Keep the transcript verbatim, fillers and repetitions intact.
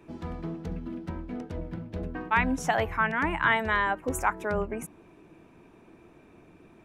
I'm Shelley Conroy. I'm a postdoctoral researcher.